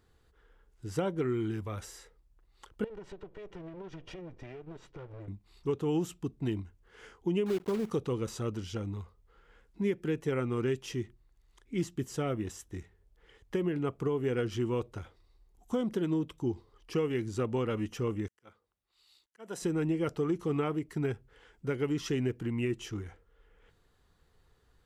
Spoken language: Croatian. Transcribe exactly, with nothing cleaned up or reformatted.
Zagrlili vas. Premda se to pitanje može činiti jednostavnim, gotovo usputnim, u njemu je toliko toga sadržano. Nije pretjerano reći ispit savjesti, temeljna provjera života. U kojem trenutku čovjek zaboravi čovjeka? Kada se na njega toliko navikne da ga više i ne primjećuje?